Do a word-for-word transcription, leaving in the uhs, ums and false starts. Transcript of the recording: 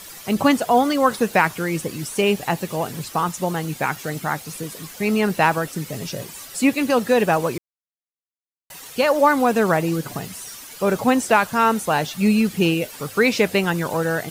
And Quince only works with factories that use safe, ethical, and responsible manufacturing practices and premium fabrics and finishes. So you can feel good about what you're... Get warm weather ready with Quince. Go to quince.com slash UUP for free shipping on your order.